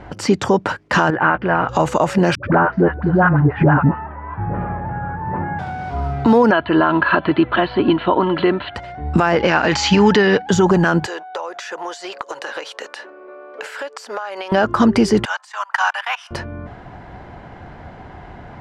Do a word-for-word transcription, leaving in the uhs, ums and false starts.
Nazi-Trupp Karl Adler auf offener Straße zusammengeschlagen. Monatelang hatte die Presse ihn verunglimpft, weil er als Jude sogenannte deutsche Musik unterrichtet. Fritz Meininger kommt die Situation gerade recht.